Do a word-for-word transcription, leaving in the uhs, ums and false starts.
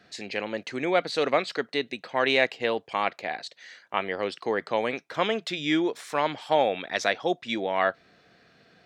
Ladies and gentlemen, to a new episode of Unscripted, the Cardiac Hill podcast. I'm your host, Corey Cohen, coming to you from home, as I hope you are.